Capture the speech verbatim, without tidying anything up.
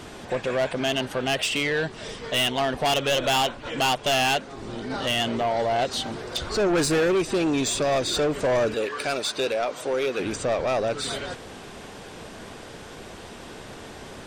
what they're recommending for next year, and learned quite a bit about about that and all that. So. so was there anything you saw so far that kind of stood out for you that you thought, wow, that's